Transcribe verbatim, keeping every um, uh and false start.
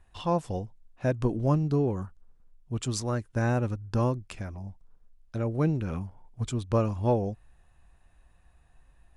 hovel had but one door, which was like that of a dog kennel, and a window, which was but a hole.